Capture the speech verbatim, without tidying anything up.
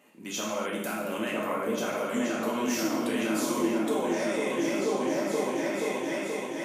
Diciamo la verità, non è proprio conosciuto in assoluto.